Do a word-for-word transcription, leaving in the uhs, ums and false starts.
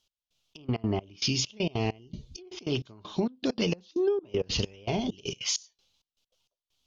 En análisis real es el conjunto de los números reales.